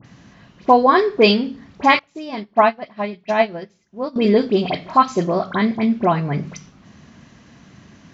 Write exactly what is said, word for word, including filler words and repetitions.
For one thing, taxi and private hire drivers will be looking at possible unemployment.